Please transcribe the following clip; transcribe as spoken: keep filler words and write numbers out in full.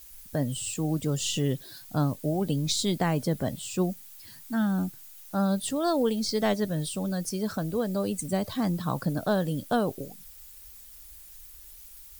本书就是呃无龄世代这本书。那呃除了无龄世代这本书呢，其实很多人都一直在探讨可能二零二五